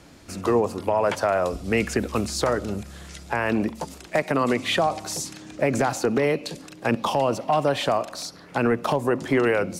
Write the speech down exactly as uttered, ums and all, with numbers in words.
Growth is volatile, makes it uncertain, and economic shocks exacerbate and cause other shocks and recovery periods